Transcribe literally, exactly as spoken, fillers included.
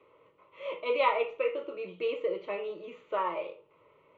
and they are expected to be based at the Changi east side